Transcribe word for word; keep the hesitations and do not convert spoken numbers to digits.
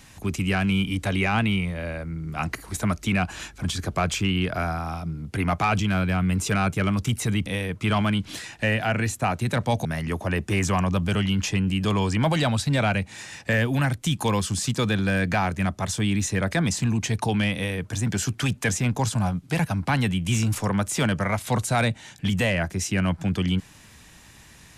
quotidiani italiani, eh, anche questa mattina Francesca Paci a prima pagina li ha menzionati alla notizia di eh, piromani eh, arrestati, e tra poco meglio quale peso hanno davvero gli incendi dolosi. Ma vogliamo segnalare eh, un articolo sul sito del Guardian apparso ieri sera, che ha messo in luce come eh, per esempio su Twitter sia in corso una vera campagna di disinformazione per rafforzare l'idea che siano appunto gli